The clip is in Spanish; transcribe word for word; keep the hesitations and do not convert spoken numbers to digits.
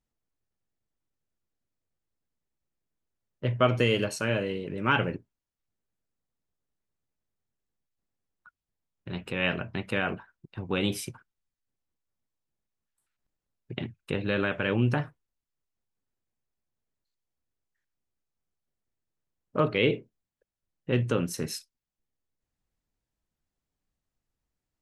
Es parte de la saga de, de Marvel. Tenés que verla, tenés que verla. Es buenísima. Bien, ¿quieres leer la pregunta? Ok, entonces,